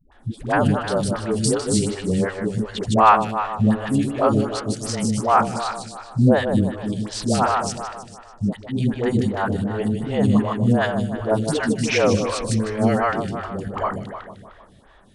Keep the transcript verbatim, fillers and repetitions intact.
Now the dust associated there with the body and a few others of the same class, men in disguise, and even they did not admit him among them without certain show of superiority on their part.